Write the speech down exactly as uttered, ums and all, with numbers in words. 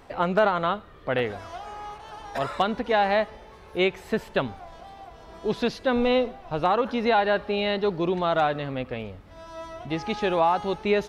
अंदर आना पड़ेगा। और पंथ क्या है? एक सिस्टम। उस सिस्टम में हज़ारों चीज़ें आ जाती हैं जो गुरु महाराज ने हमें कही हैं, जिसकी शुरुआत होती है